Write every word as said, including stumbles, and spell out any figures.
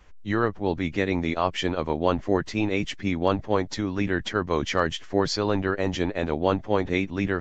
Europe will be getting the option of a one hundred fourteen horsepower one point two liter turbocharged four-cylinder engine and a one point eight liter